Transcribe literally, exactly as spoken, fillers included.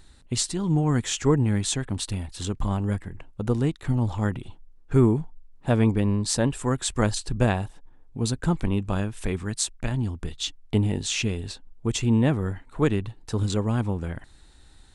A still more extraordinary circumstance is upon record of the late Colonel Hardy, who, having been sent for express to Bath, was accompanied by a favourite spaniel bitch in his chaise, which he never quitted till his arrival there.